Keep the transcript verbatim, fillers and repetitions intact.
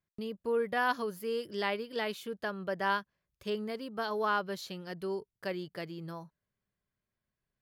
ꯃꯅꯤꯄꯨꯔꯗ ꯍꯧꯖꯤꯛ ꯂꯥꯏꯔꯤꯛ ꯂꯥꯏꯁꯨ ꯇꯝꯕꯗ ꯊꯦꯡꯅꯔꯤꯕ ꯑꯋꯥꯕꯁꯤꯡ ꯑꯗꯨ ꯀꯔꯤ ꯀꯔꯤꯅꯣ?